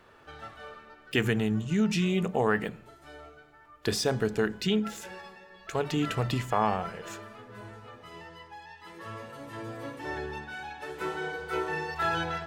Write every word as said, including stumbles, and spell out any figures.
Given in Eugene, Oregon, December thirteenth, twenty twenty-five.